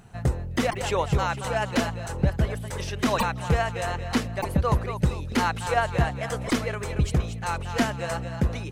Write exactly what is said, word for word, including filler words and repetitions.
Пьян, общага, мы остаешься тишиной, общага, как исток реки, общага, это твои первые мечты, общага, ты